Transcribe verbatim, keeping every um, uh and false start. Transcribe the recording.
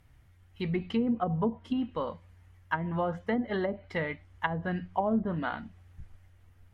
He became a bookkeeper and was then elected as an alderman.